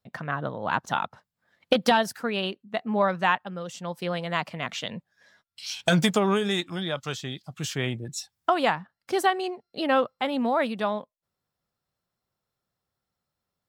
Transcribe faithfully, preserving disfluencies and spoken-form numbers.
come out of the laptop. It does create more of that emotional feeling and that connection. And people really, really appreciate appreciate it. Oh, yeah. Because, I mean, you know, anymore, you don't,